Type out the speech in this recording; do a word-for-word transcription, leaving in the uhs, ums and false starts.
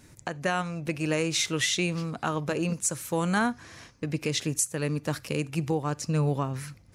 אדם בגילאי שלושים ארבעים צפונה, וביקש להצטלם איתך כי היית גיבורת נעוריו.